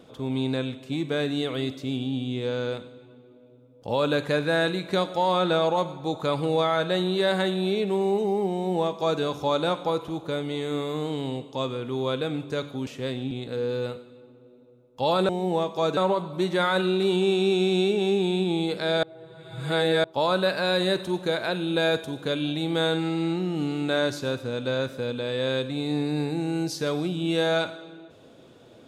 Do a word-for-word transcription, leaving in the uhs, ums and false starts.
من الكبر عتيا قال كذلك قال ربك هو علي هين وقد خلقتك من قبل ولم تك شيئا قال وقد رب اجعل لي آية قال آيتك ألا تكلم الناس ثلاث ليال سويا